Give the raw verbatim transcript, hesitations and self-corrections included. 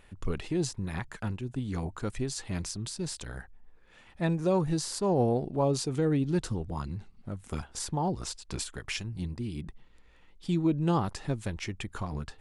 put his neck under the yoke of his handsome sister, and though his soul was a very little one, of the smallest description indeed, he would not have ventured to call it